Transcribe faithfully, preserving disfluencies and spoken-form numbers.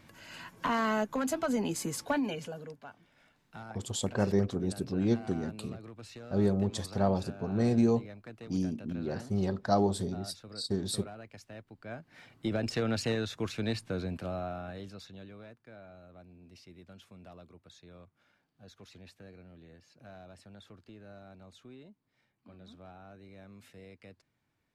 Uh, comencem pels inicis. Quan neix la Grupa? Costó sacar dentro de este proyecto, ya que había muchas trabas de por medio y, y al fin y al cabo se... se, se... I van ser una sèrie d'excursionistes, entre ells el senyor Llobet, que van decidir doncs, fundar l'agrupació excursionista de Granollers. Uh, va ser una sortida en el Suí, on uh-huh. es va, diguem, fer aquest